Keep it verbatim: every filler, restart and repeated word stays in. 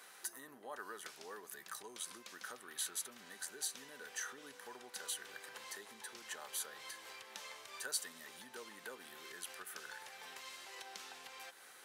In water reservoir with a closed-loop recovery system makes this unit a truly portable tester that can be taken to a job site. Testing at U W W is preferred.